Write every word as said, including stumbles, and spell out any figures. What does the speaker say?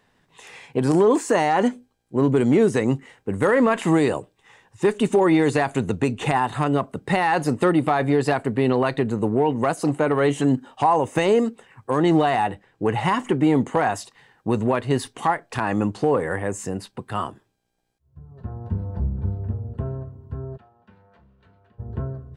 It is a little sad, a little bit amusing, but very much real. fifty-four years after the big cat hung up the pads and thirty-five years after being elected to the World Wrestling Federation Hall of Fame, Ernie Ladd would have to be impressed with what his part-time employer has since become.